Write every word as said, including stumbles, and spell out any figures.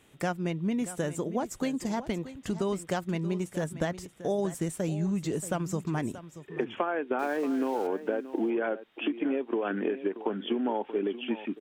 government ministers. Government What's ministers. going to happen going to, to those government to those ministers government that ministers owe ZESA huge sums of money? As far as I know, that we are treating everyone as a consumer of electricity.